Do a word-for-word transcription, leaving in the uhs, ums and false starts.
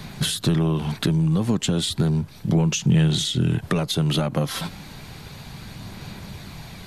w stylu tym nowoczesnym, łącznie z placem zabaw.